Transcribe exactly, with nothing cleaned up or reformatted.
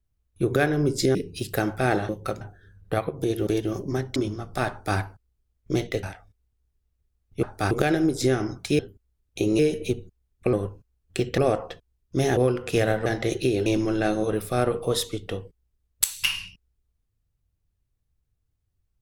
Uganda Misiyan i Kampala dok obedo bedo matimi mapatpat me tekaro. Uganda Misiyan tye ing'e i plot ki plot me abol kira rwante i Mulago Referral Hospital.